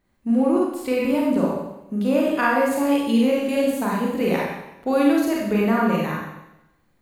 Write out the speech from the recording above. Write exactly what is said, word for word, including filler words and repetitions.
ᱢᱩᱲᱩᱫ ᱥᱴᱮᱰᱤᱭᱟᱢ ᱫᱚ ᱜᱮᱞ ᱟᱨᱮ ᱥᱟᱭ ᱤᱨᱟᱹᱞ ᱜᱮᱞ ᱥᱟᱹᱦᱤᱛ ᱨᱮᱭᱟᱜ ᱯᱳᱭᱞᱳ ᱥᱮᱫ ᱵᱮᱱᱟᱣ ᱞᱮᱱᱟ ᱾